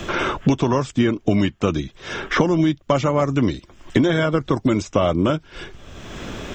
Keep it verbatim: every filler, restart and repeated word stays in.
Gutulars diyen umytda di. Şol umyt başa bardymı? Ine häzir Türkmenistan'na